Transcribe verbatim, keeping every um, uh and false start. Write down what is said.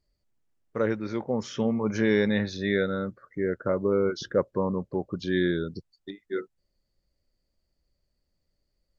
para reduzir o consumo de energia, né? Porque acaba escapando um pouco de, do frio.